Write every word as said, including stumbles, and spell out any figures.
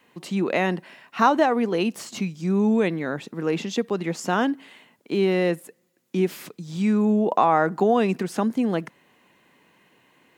to you. And how that relates to you and your relationship with your son is if you are going through something like